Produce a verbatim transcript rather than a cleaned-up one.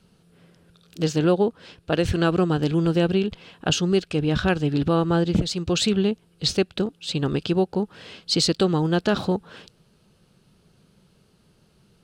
Desde luego, parece una broma del uno de abril asumir que viajar de Bilbao a Madrid es imposible, excepto, si no me equivoco, si se toma un atajo